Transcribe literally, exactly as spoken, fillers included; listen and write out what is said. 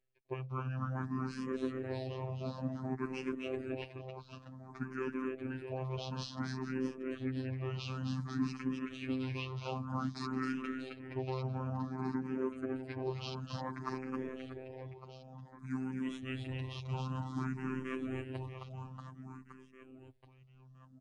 By bringing with seven thousand products together, we promise to freely and nice reviews to the users of great state to learn more about the market choice and podcast. You are listening to the Startup Radio Network.